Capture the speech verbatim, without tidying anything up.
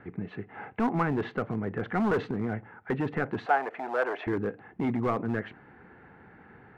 And they say, don't mind the stuff on my desk. I'm listening. I, I just have to sign a few letters here that need to go out in the next